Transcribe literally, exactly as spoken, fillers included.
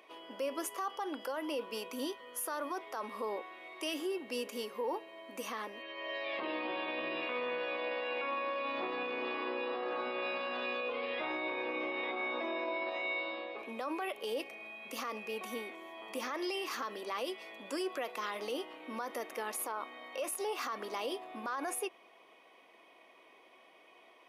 व्यवस्थापन गर्ने विधि सर्वोत्तम हो, त्यही विधि हो ध्यान। नम्बर एक, ध्यान विधि। ध्यानले हामीलाई दुई प्रकारले मद्दत गर्छ। यसले हामीलाई मानसिक